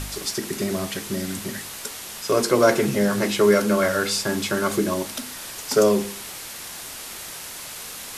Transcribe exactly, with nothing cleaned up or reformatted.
So we'll stick the game object name in here. So let's go back in here, make sure we have no errors, and sure enough we don't. So